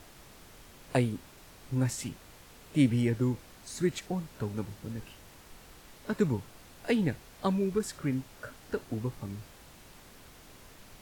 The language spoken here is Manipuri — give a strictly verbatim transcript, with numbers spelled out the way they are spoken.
ꯑꯩ ꯉꯁꯤ ꯇꯤ ꯚꯤ ꯑꯗꯨ ꯁ꯭ꯋꯤꯆ ꯑꯣꯟ ꯇꯧꯅꯕ ꯍꯣꯠꯅꯈꯤ, ꯑꯗꯨꯕꯨ ꯑꯩꯅ ꯑꯃꯨꯕ ꯁ꯭ꯀ꯭ꯔꯤꯟ ꯈꯛꯇ ꯎꯕ ꯐꯪꯏ꯫